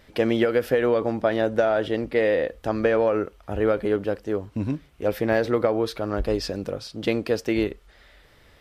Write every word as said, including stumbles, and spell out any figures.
Que millor que fer-ho acompanyat de gent que també vol arribar a aquell objectiu. Uh-huh. I al final és el que busquen en aquells centres. Gent que estigui